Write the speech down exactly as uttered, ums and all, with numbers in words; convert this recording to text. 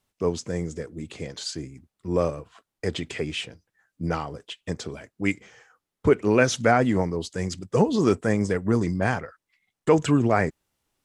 those things that we can't see: love, education, knowledge, intellect. We put less value on those things, but those are the things that really matter. Go through life